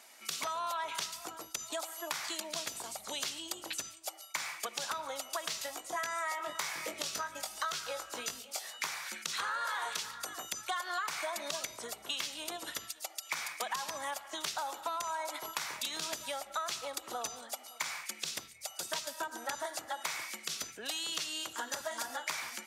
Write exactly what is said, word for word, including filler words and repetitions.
Boy, your silky ways are sweet, but we're only wasting time if your pockets are empty. I got lots of love to give, but I will have to avoid you if you're unemployed. Starting from nothing, nothing, leave for nothing, nothing.